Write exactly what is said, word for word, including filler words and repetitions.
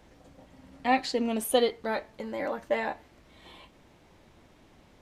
Actually, I'm going to set it right in there like that.